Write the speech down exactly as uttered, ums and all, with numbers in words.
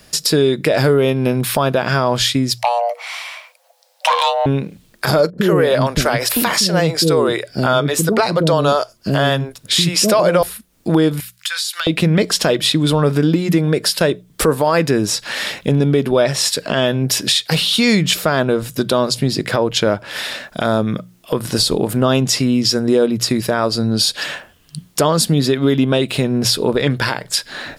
to get her in and find out how she's been her career on track. It's a fascinating story. Um, it's the Black Madonna, and she started off with just making mixtapes. She was one of the leading mixtape providers in the Midwest, and a huge fan of the dance music culture um, of the sort of nineties and the early two thousands. Dance music really making sort of impact